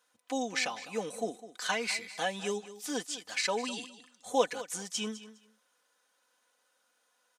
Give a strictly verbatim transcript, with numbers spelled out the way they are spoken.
不少用户开始担忧自己的收益或者资金。